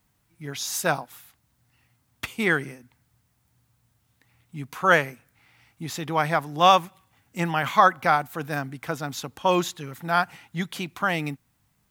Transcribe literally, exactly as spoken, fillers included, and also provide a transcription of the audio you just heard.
yourself. Period. You pray. You say, do I have love in my heart, God, for them because I'm supposed to? If not, you keep praying. And